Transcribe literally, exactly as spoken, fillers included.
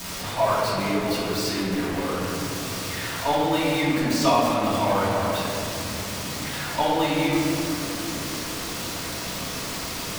heart to be able to receive your word. Only you can soften the hard heart. Only you